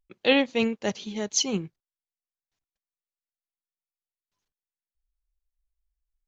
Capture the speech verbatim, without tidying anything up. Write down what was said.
everything that he had seen.